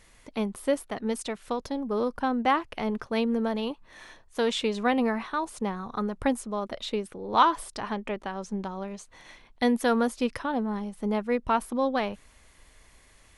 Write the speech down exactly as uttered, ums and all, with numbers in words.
insists that Mister Fulton will come back and claim the money. So she's running her house now on the principle that she's lost one hundred thousand dollars and so must economize in every possible way.